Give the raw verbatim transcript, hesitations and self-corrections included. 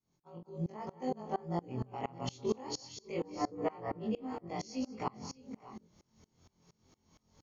El contracte d'arrendament per a pastures té una durada mínima de cinc anys.